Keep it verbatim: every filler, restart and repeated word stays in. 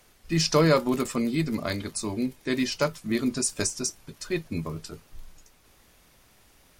Die Steuer wurde von jedem eingezogen, der die Stadt während des Festes betreten wollte.